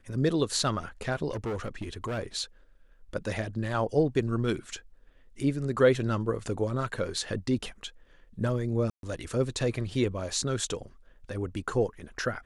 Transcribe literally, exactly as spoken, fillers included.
In the middle of summer, cattle are brought up here to graze, but they had now all been removed. Even the greater number of the guanacos had decamped, knowing well that if overtaken here by a snowstorm, they would be caught in a trap.